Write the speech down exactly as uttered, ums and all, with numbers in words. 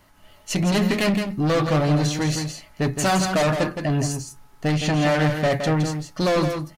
Significant local industries, the town's carpet and stationery factories, closed.